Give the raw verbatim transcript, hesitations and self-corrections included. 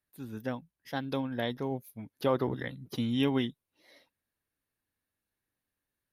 字子正，山东莱州府胶州人，锦衣卫。